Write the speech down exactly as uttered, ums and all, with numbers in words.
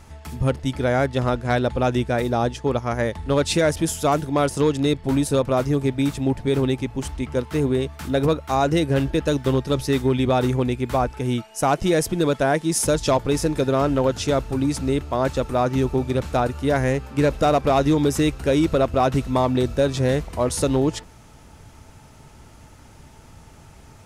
भर्ती कराया, जहां घायल अपराधी का इलाज हो रहा है। नौगछिया एसपी सुशांत कुमार सरोज ने पुलिस और अपराधियों के बीच मुठभेड़ होने की पुष्टि करते हुए लगभग आधे घंटे तक दोनों तरफ से गोलीबारी होने की बात कही। साथ ही एसपी ने बताया कि सर्च ऑपरेशन के दौरान नौगछिया पुलिस ने पाँच अपराधियों को गिरफ्तार किया है। गिरफ्तार अपराधियों में से कई पर आपराधिक मामले दर्ज है और सनोज